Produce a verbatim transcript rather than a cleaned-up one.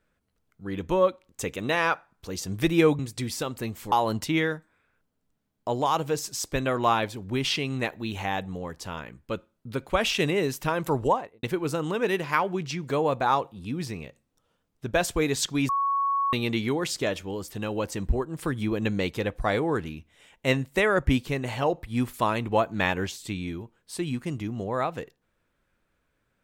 Read a book, take a nap, play some video games, do something for volunteer. A lot of us spend our lives wishing that we had more time. But the question is, time for what? If it was unlimited, how would you go about using it? The best way to squeeze into your schedule is to know what's important for you and to make it a priority. And therapy can help you find what matters to you so you can do more of it.